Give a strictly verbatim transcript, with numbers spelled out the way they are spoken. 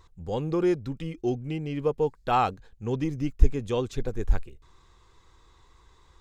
বন্দরে দুটি অগ্নিনির্বাপক টাগ নদীর দিক থেকে জল ছেটাতে থাকে